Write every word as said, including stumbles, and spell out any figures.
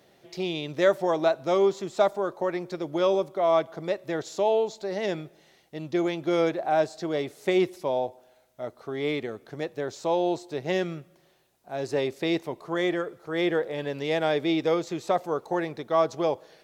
Therefore, let those who suffer according to the will of God commit their souls to him in doing good as to a faithful uh, creator. Commit their souls to him as a faithful creator, creator. And in the N I V, those who suffer according to God's will